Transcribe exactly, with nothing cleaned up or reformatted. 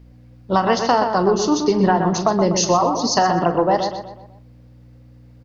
La resta de talussos tindran uns pendents suaus i seran recoberts.